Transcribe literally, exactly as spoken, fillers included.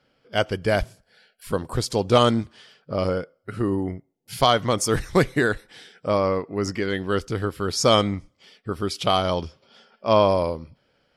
at the death from Crystal Dunn, uh, who five months earlier uh, was giving birth to her first son, her first child. Um,